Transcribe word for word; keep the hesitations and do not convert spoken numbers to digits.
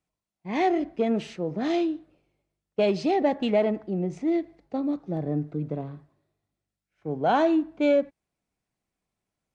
Һәр көн шулай кәҗә бәтиләрен имезеп, тамакларын туйдыра. Шулай итеп,